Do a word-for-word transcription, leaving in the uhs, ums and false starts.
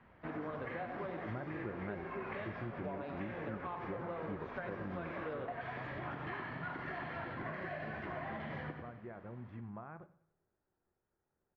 Mari bermain sesuai dengan Bagueirão de Mar